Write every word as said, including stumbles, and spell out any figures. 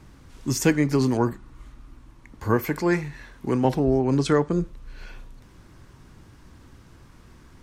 This technique doesn't work perfectly when multiple windows are open.